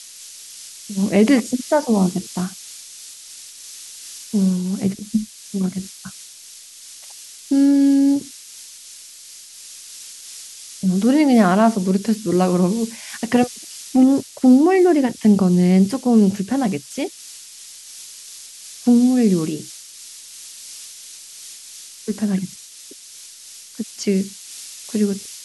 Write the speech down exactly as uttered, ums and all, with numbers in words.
어, 애들 진짜 좋아하겠다. 어, 애들 진짜 좋아하겠다. 음, 어, 놀이는 그냥 알아서 놀이터에서 놀라 그러고. 아, 그럼 국, 국물 요리 같은 거는 조금 불편하겠지? 국물 요리 불편하겠지. 그치. 그리고